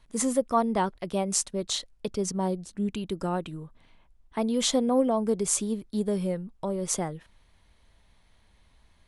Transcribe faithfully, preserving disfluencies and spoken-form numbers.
This is the conduct against which it is my duty to guard you, and you shall no longer deceive either him or yourself.